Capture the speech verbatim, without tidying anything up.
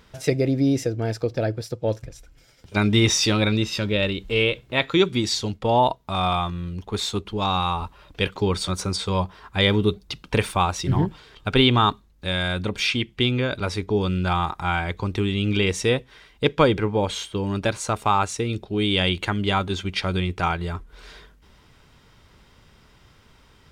Grazie Gary Vee, se mai ascolterai questo podcast. Grandissimo, grandissimo Gary. E ecco, io ho visto un po' um, questo tuo percorso, nel senso hai avuto tipo tre fasi, no? Mm-hmm. La prima eh, dropshipping, la seconda eh, contenuti in inglese, e poi hai proposto una terza fase in cui hai cambiato e switchato in Italia.